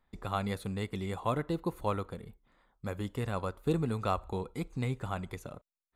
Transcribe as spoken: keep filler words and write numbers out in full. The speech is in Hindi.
कहानियाँ सुनने के लिए हॉरर टेप को फॉलो करें। मैं वीके रावत फिर मिलूंगा आपको एक नई कहानी के साथ।